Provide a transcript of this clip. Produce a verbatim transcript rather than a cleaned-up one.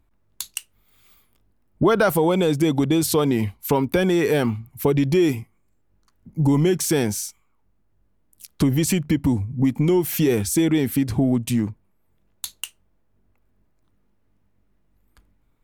Weather for Wednesday go dey sunny from ten a.m. for the day go make sense to visit people with no fear say rain fit hold you.